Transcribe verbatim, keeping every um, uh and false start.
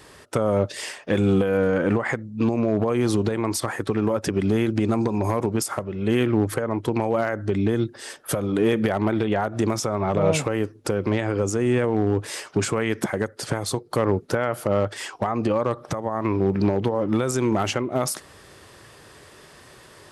ال- الواحد نومه بايظ ودايما صاحي طول الوقت بالليل، بينام بالنهار وبيصحى بالليل، وفعلا طول ما هو قاعد بالليل فالايه بيعمل يعدي مثلا على اه. شوية مياه غازية و- وشوية حاجات فيها سكر وبتاع ف وعندي أرق طبعا، والموضوع لازم عشان أصل